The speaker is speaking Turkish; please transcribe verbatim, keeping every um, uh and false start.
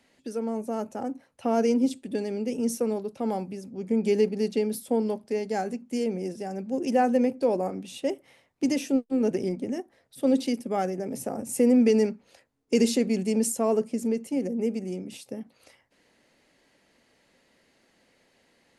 Hiçbir zaman zaten tarihin hiçbir döneminde insanoğlu tamam biz bugün gelebileceğimiz son noktaya geldik diyemeyiz. Yani bu ilerlemekte olan bir şey. Bir de şununla da ilgili. Sonuç itibariyle mesela senin benim erişebildiğimiz sağlık hizmetiyle ne bileyim işte